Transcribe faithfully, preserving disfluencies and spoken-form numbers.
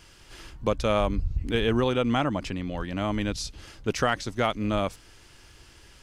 But um, it, it really doesn't matter much anymore, you know. I mean, it's the tracks have gotten uh,